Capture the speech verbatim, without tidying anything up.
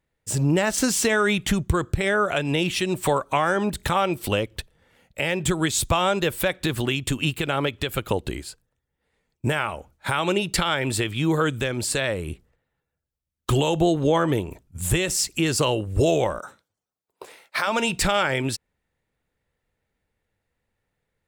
It's necessary to prepare a nation for armed conflict and to respond effectively to economic difficulties. Now, how many times have you heard them say, global warming, this is a war? How many times